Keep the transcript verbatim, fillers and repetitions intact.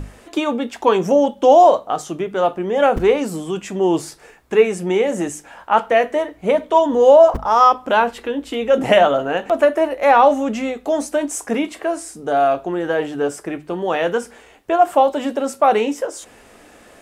Que o Bitcoin voltou a subir pela primeira vez nos últimos três meses, a Tether retomou a prática antiga dela, né? A Tether é alvo de constantes críticas da comunidade das criptomoedas pela falta de transparência